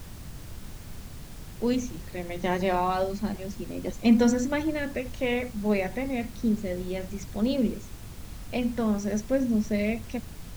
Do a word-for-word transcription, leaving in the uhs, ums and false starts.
Uy, sí, créeme, ya llevaba dos años sin ellas. Entonces, imagínate que voy a tener quince días disponibles. Entonces, pues no sé qué.